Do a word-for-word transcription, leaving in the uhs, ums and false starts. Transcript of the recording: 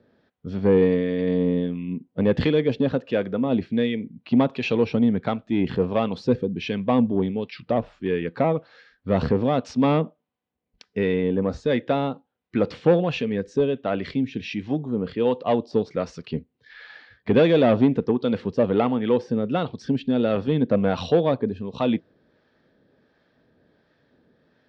ואני אתחיל רגע שנייה אחת כהקדמה. לפני כמעט כשלוש שנים הקמתי חברה נוספת בשם במבו עם עוד שותף יקר, והחברה עצמה למעשה הייתה פלטפורמה שמייצרת תהליכים של שיווק ומחירות אאוטסורס לעסקים. כדי רגע להבין את הטעות הנפוצה ולמה אני לא עושה נדל"ן, אנחנו צריכים שנייה להבין את המאחורה כדי שנוכל